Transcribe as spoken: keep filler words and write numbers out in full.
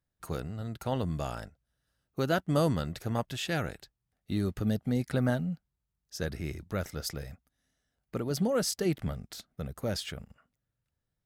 Quinn and Columbine, who at that moment come up to share it. "You permit me, Clement?" said he, breathlessly. But it was more a statement than a question.